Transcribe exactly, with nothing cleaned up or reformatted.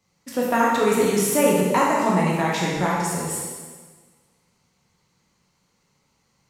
the factories that use safe, ethical manufacturing practices.